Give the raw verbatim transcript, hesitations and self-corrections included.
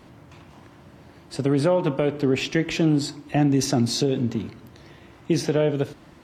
So the result of both the restrictions and this uncertainty is that over the